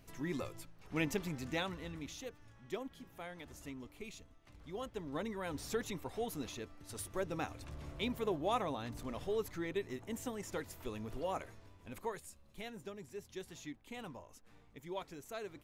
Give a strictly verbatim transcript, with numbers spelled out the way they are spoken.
Reloads. When attempting to down an enemy ship, don't keep firing at the same location. You want them running around searching for holes in the ship, so spread them out. Aim for the water line so when a hole is created, it instantly starts filling with water. And of course, cannons don't exist just to shoot cannonballs. If you walk to the side of a